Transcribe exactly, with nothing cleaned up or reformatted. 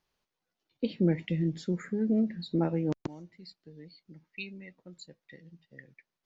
Ich möchte hinzufügen, dass Mario Montis Bericht noch viel mehr Konzepte enthält.